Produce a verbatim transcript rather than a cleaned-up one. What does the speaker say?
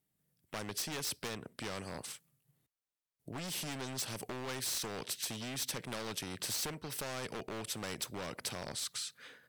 by Matthias Ben Bjørnhof. We humans have always sought to use technology to simplify or automate work tasks.